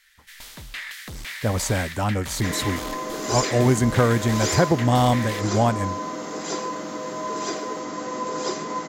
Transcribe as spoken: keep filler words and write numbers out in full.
That was sad. Donda seems sweet. Always encouraging. That type of mom that you want in